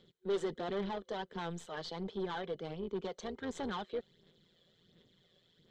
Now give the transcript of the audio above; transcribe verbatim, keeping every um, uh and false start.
Visit BetterHelp.com slash NPR today to get ten percent off your